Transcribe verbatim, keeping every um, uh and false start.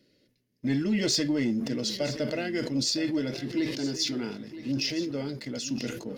Nel luglio seguente lo Sparta Praga consegue la tripletta nazionale, vincendo anche la Supercoppa.